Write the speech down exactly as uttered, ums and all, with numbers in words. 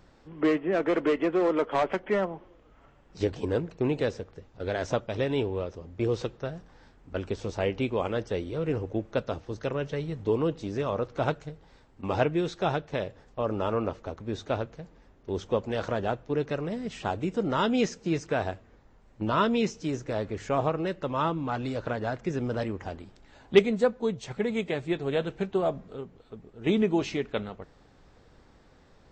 भेजे, अगर भेजे तो लिखा सकते हैं वो? यकीनन, क्यों नहीं कह सकते। अगर ऐसा पहले नहीं हुआ तो अब भी हो सकता है, बल्कि सोसाइटी को आना चाहिए और इन हुकूक का तहफ़्फ़ुज़ करना चाहिए। दोनों चीज़ें औरत का हक है, महर भी उसका हक है और नानो नफ़का भी उसका हक है, तो उसको अपने अखराजात पूरे करने हैं। शादी तो नाम ही इस चीज़ का है, नाम ही इस चीज़ का है कि शौहर ने तमाम माली अखराजात की जिम्मेदारी उठा ली। लेकिन जब कोई झगड़े की कैफियत हो जाए तो फिर तो अब रीनिगोशिएट करना पड़ता है।